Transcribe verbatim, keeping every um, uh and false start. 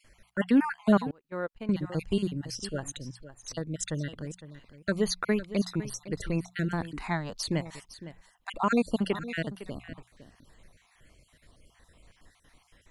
"I do not know what your opinion may be, Missus Weston," said Mister Knightley, "of this great intimacy between Emma and Harriet Smith, but I think it a bad thing."